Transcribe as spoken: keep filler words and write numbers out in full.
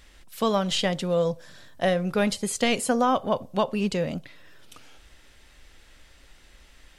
full on schedule, um, going to the States a lot? What what were you doing?